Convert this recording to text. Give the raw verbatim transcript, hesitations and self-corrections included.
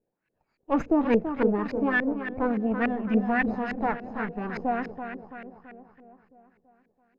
Este risc comercial té diversos diversos efectes.